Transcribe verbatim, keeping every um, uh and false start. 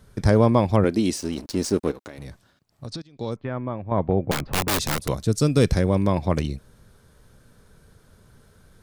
台湾漫画的历史演进是否有概念？啊，最近国家漫画博物馆筹备讲座啊，就针对台湾漫画的演